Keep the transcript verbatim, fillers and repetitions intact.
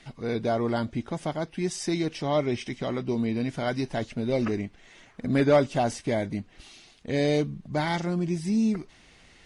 در المپیکا فقط توی سه یا چهار رشته که حالا دو میدانی فقط یه تک مدال داریم، مدال کسب کردیم. برنامه‌ریزی